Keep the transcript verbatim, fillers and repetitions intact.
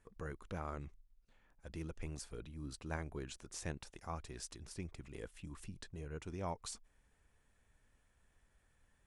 broke down. Adela Pingsford used language that sent the artist instinctively a few feet nearer to the ox.